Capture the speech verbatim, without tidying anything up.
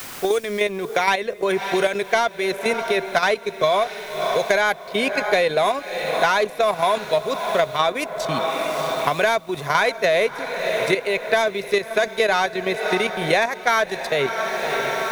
कोन में नुकायल ओहि पुरनका बेसिन के ताक कऽ ओकरा ठीक कयलहुँ, ताहिसँ हम बहुत प्रभावित छी। हमरा बुझाइत अछि जे एकटा विशेषज्ञ राजमिस्त्रीक यह काज छै।